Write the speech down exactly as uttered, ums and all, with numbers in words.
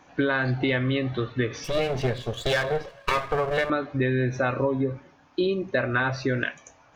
planteamientos de ciencias sociales a problemas de desarrollo internacional.